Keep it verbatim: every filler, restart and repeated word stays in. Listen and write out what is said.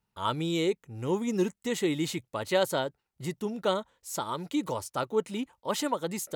आमी एक नवी नृत्य शैली शिकपाचे आसात जी तुमकां सामकी घोस्ताक वतली अशें म्हाका दिसता.